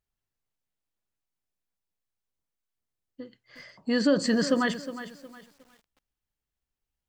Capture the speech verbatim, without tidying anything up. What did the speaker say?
E os outros ainda são mais.